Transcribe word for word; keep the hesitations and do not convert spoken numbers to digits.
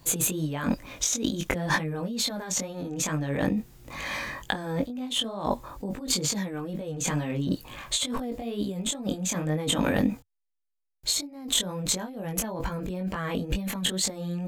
C C 一样，是一个很容易受到声音影响的人。呃，应该说，我不只是很容易被影响而已，是会被严重影响的那种人。是那种只要有人在我旁边把影片放出声音，